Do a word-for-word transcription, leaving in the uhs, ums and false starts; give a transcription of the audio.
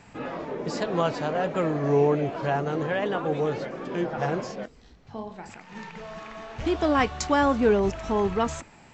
Is it much that I got roaring and crying in here? I never was two pence. Paul Russell. People like twelve-year-old Paul Russell